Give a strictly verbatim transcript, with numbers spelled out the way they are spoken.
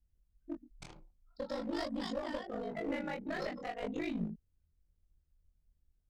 Mais maintenant, je t'avais dit.